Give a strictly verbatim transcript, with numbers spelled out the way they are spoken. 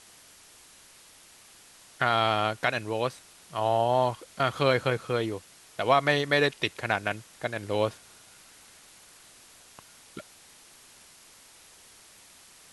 อ่ากันแอนด์โรสอ๋ออ่าเคยเคยเคยอยู่แต่ว่าไม่ไม่ได้ติดขนาดนั้นกันแอนด์โรส